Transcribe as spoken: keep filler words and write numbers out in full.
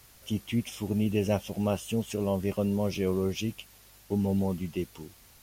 L'altitude fournit des informations sur l'environnement géologique au moment du dépôt.